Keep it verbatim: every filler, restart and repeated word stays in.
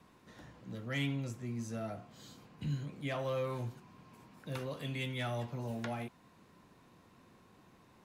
the rings, these uh, yellow, a little Indian yellow, put a little white.